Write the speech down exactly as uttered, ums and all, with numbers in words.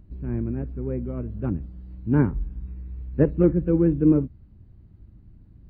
time, and that's the way God has done it. Now, let's look at the wisdom of